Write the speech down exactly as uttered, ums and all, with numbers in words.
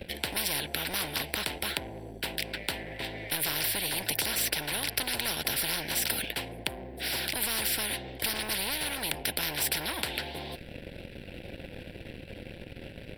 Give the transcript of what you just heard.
Med hjälp av mamma och pappa. Men varför är inte klasskamraterna glada för hennes skull? Och varför prenumererar de inte på hennes kanal?